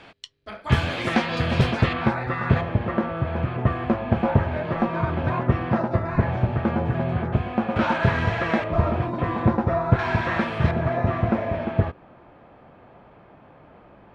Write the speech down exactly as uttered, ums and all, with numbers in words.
Per quanto